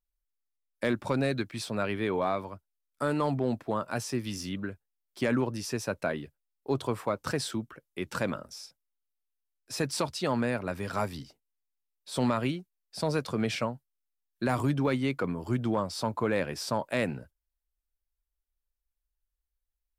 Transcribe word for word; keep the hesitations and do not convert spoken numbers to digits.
Elle prenait, depuis son arrivée au Havre, un embonpoint assez visible qui alourdissait sa taille, autrefois très souple et très mince. Cette sortie en mer l'avait ravie. Son mari, sans être méchant, la rudoyait comme Rudouin sans colère et sans haine,